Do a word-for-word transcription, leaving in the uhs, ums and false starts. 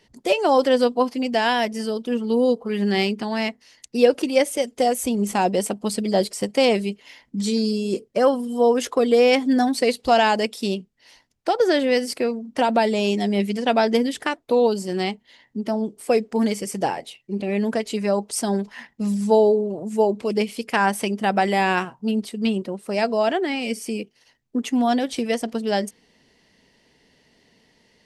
tem outras oportunidades, outros lucros, né? Então é. E eu queria ser, ter assim, sabe, essa possibilidade que você teve de eu vou escolher não ser explorada aqui. Todas as vezes que eu trabalhei na minha vida, eu trabalho desde os quatorze, né? Então foi por necessidade. Então eu nunca tive a opção, vou, vou poder ficar sem trabalhar. Minto, minto. Foi agora, né? Esse último ano eu tive essa possibilidade.